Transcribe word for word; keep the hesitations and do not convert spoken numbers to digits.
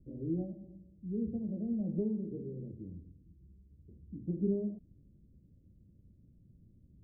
Todavía, y hoy estamos acá en una doble celebración. Yo quiero